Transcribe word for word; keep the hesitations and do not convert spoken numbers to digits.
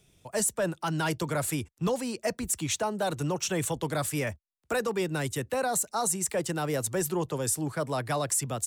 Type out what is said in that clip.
Aspen a Nightography, nový epický štandard nočnej fotografie. Predobjednajte teraz a získajte naviac bezdrôtové slúchadlá Galaxy Buds